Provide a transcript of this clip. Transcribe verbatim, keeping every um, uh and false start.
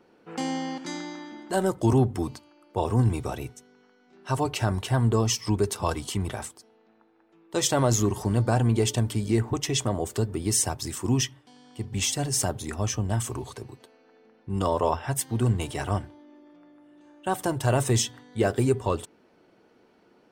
دم غروب بود. بارون میبارید. هوا کم کم داشت رو به تاریکی میرفت. داشتم از زورخونه بر میگشتم که یهو چشمم افتاد به یه سبزی فروش که بیشتر سبزیهاشو نفروخته بود. ناراحت بود و نگران. رفتم طرفش، یقه پالتو